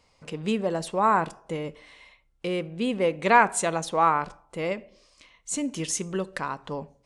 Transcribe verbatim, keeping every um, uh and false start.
che vive la sua arte e vive grazie alla sua arte, sentirsi bloccato.